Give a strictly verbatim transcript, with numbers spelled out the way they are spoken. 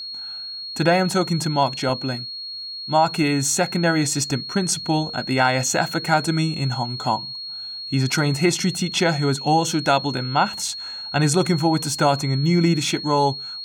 Today I'm talking to Mark Jobling. Mark is Secondary Assistant Principal at the I S F Academy in Hong Kong. He's a trained history teacher who has also dabbled in maths and is looking forward to starting a new leadership role